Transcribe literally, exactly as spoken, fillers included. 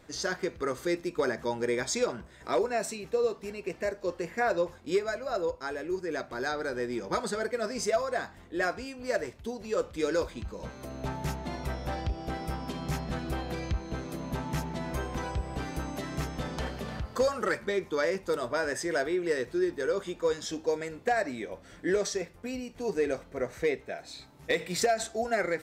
mensaje profético a la congregación. Aún así, todo tiene que estar cotejado y evaluado a la luz de la palabra de Dios. Vamos a ver qué nos dice ahora la Biblia de Estudio Teológico. Con respecto a esto nos va a decir la Biblia de Estudio Teológico en su comentario: los espíritus de los profetas. Es quizás una reflexión